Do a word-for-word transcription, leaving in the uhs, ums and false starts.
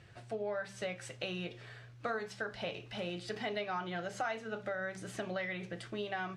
four, six, eight birds per page, depending on, you know, the size of the birds, the similarities between them,